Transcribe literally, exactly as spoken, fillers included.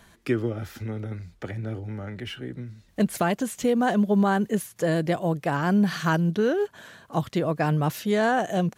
geworfen und einen Brennerroman geschrieben. Ein zweites Thema im Roman ist äh, der Organhandel, auch die Organmafia. Ähm,